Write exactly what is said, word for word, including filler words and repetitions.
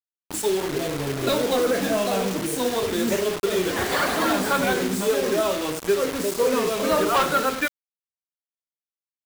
تصور تصور تصور